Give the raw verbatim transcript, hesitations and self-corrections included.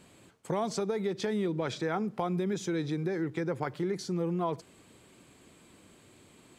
Fransa'da geçen yıl başlayan pandemi sürecinde ülkede fakirlik sınırının altında